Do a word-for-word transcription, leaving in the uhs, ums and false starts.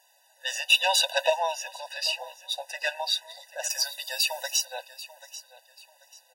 Les étudiants se préparant à ces professions sont également soumis à ces obligations vaccinales.